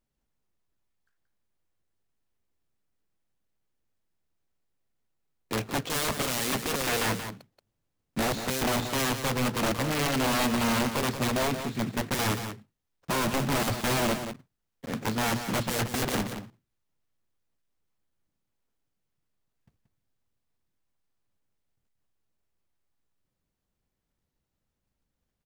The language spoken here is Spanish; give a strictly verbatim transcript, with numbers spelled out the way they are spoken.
He escuchado por ahí, pero no sé, no sé, o sea, como por ahí como no, no, no me interesa mucho, siento que todo es información, entonces no sé decirlo.